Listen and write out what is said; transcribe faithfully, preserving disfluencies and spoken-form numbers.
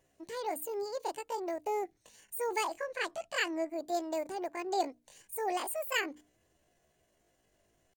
thay đổi suy nghĩ về các kênh đầu tư. Dù vậy, không phải tất cả người gửi tiền đều thay đổi quan điểm. Dù lãi suất giảm,